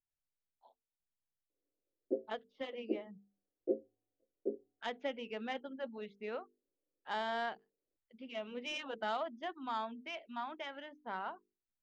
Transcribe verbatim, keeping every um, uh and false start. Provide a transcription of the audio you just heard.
अच्छा ठीक है। अच्छा ठीक है, मैं तुमसे पूछती हूँ। अ, ठीक है, मुझे ये बताओ, जब माउंटे माउंट एवरेस्ट था